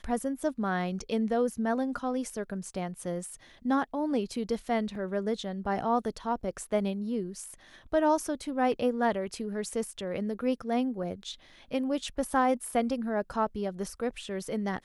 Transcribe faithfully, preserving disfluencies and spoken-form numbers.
presence of mind in those melancholy circumstances, not only to defend her religion by all the topics then in use, but also to write a letter to her sister in the Greek language, in which, besides sending her a copy of the Scriptures in that